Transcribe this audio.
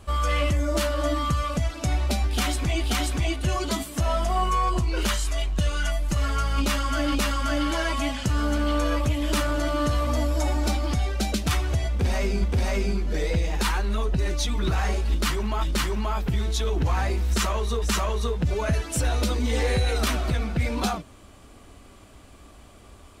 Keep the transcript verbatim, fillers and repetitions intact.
Future wife, Soulja, Soulja boy, tell him yeah, you can be my